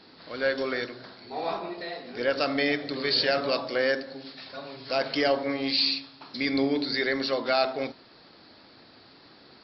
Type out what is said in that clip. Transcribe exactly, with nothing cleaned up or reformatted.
Olha aí, goleiro. Diretamente do vestiário do Atlético. Daqui a alguns minutos iremos jogar com